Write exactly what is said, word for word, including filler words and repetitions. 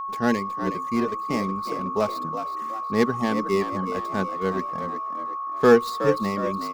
turning from the defeat of the kings, and blessed him. And Abraham gave him a tenth of everything. First, his name means